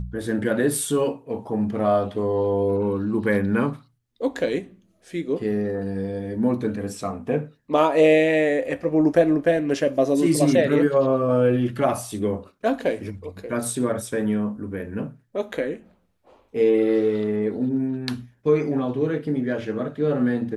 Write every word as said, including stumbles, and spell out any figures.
Per esempio, adesso ho comprato Lupin, Ok, figo. che è molto interessante. Ma è, è proprio Lupin Lupin, cioè basato Sì, sulla sì, serie? proprio il classico, Ok, diciamo, ok, il classico Arsenio Lupin. ok. E un- poi un autore che mi piace particolarmente